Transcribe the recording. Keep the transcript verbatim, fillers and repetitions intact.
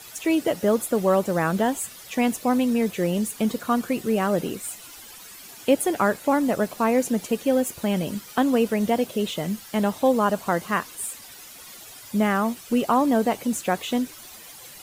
street that builds the world around us, transforming mere dreams into concrete realities. It's an art form that requires meticulous planning, unwavering dedication, and a whole lot of hard hats. Now, we all know that construction